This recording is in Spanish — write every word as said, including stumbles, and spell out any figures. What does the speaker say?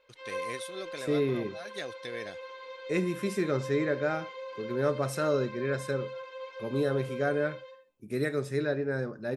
Usted, eso es lo que le sí. va a provocar, ya usted verá. Es difícil conseguir acá, porque me ha pasado de querer hacer comida mexicana y quería conseguir la harina de, la